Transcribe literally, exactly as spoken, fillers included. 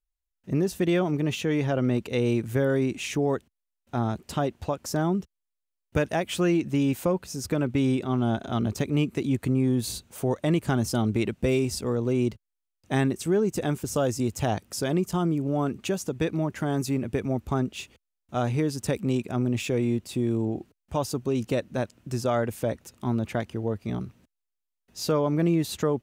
In this video, I'm going to show you how to make a very short, uh, tight pluck sound. But actually, the focus is going to be on a, on a technique that you can use for any kind of sound, be it a bass or a lead. And it's really to emphasize the attack. So anytime you want just a bit more transient, a bit more punch, uh, here's a technique I'm going to show you to possibly get that desired effect on the track you're working on. So I'm going to use strobe